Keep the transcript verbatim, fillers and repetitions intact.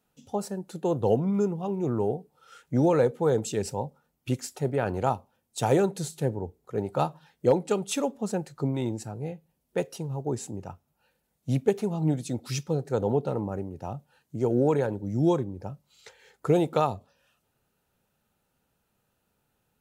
십 퍼센트도 넘는 확률로 유월 에프 오 엠 씨에서 빅스텝이 아니라 자이언트 스텝으로, 그러니까 영 점 칠오 퍼센트 금리 인상에 배팅하고 있습니다. 이 배팅 확률이 지금 구십 퍼센트가 넘었다는 말입니다. 이게 오월이 아니고 유월입니다. 그러니까